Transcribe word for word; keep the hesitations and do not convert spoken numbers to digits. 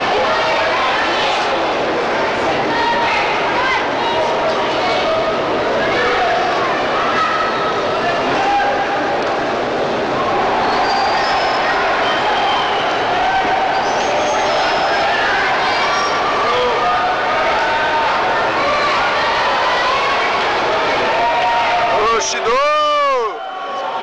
Shido!